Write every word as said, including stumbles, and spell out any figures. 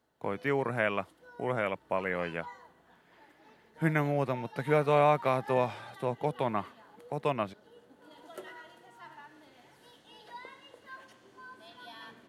koiti urheilla, urheilla paljon ja ynnä muuta, mutta kyllä tuo alkaa tuo, tuo kotona, kotona